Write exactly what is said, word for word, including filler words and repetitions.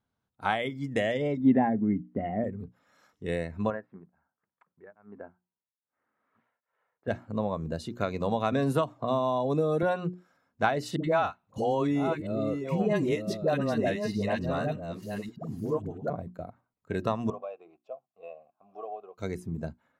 알지, 내 얘기를 하고 있다. 예, 한번 했습니다. 미안합니다. 자, 넘어갑니다. 시크하게 넘어가면서 어, 오늘은 날씨가 거의 아, 어, 그냥 예측 가능한 날씨긴 하지만 나는 물어볼까 말까. 그래도 한번 물어봐야 되겠죠? 예, 한번 물어보도록 하겠습니다.